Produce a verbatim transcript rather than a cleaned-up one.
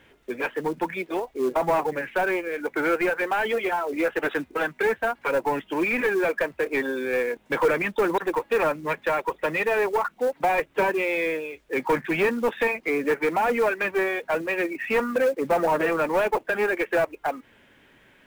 desde hace muy poquito. Eh, vamos a comenzar en, en los primeros días de mayo. Ya hoy día se presentó la empresa para construir el, alcanta- el eh, mejoramiento del borde costero. Nuestra costanera de Huasco va a estar eh, eh, construyéndose eh, desde mayo al mes de al mes de diciembre. Eh, vamos a tener una nueva costanera que se va a